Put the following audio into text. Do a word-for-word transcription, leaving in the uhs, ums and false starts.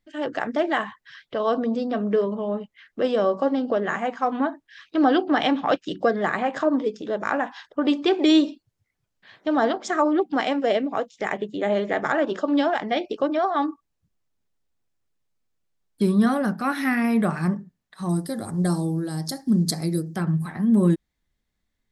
Hay cảm thấy là trời ơi mình đi nhầm đường rồi, bây giờ có nên quay lại hay không á. Nhưng mà lúc mà em hỏi chị quay lại hay không thì chị lại bảo là thôi đi tiếp đi. Nhưng mà lúc sau lúc mà em về em hỏi chị lại thì chị lại lại bảo là chị không nhớ đoạn đấy, chị có nhớ không? Chị nhớ là có hai đoạn. Hồi cái đoạn đầu là chắc mình chạy được tầm khoảng mười